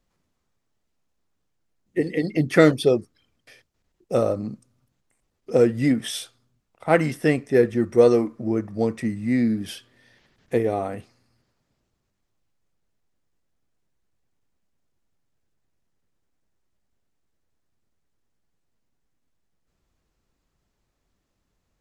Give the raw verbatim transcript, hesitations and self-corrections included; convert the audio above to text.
in, in, in terms of um, uh, use? How do you think that your brother would want to use A I?